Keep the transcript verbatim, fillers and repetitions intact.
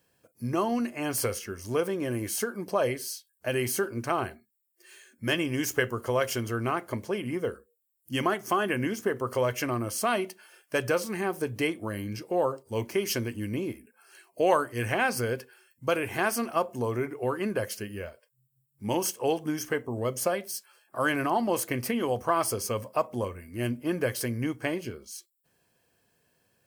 known ancestors living in a certain place at a certain time. Many newspaper collections are not complete either. You might find a newspaper collection on a site that doesn't have the date range or location that you need. Or it has it, but it hasn't uploaded or indexed it yet. Most old newspaper websites are in an almost continual process of uploading and indexing new pages.